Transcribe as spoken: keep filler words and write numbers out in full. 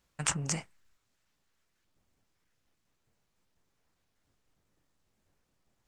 존재.